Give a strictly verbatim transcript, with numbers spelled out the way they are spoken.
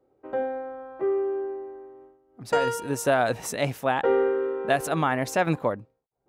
I'm sorry, this this uh this A flat, that's a minor seventh chord.